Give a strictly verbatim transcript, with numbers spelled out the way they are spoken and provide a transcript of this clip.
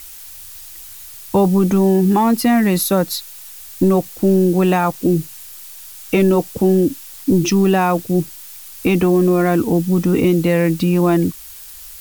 Obudu Mountain Resort nokkungulaku e nokkun julagu e dow noral Obudu e nder diwan